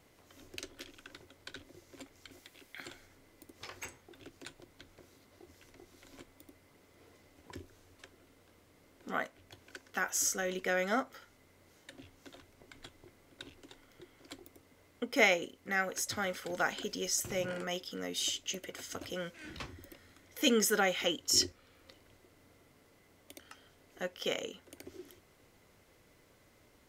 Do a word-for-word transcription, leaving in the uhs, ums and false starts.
Right, that's slowly going up. Okay, now it's time for that hideous thing making those stupid fucking things that I hate. Okay.